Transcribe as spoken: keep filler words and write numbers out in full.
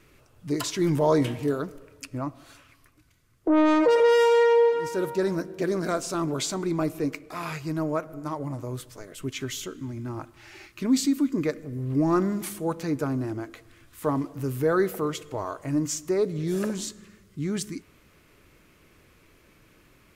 the extreme volume here, you know. Instead of getting, the, getting that sound where somebody might think, ah, you know what, not one of those players, which you're certainly not. Can we see if we can get one forte dynamic from the very first bar and instead use, use the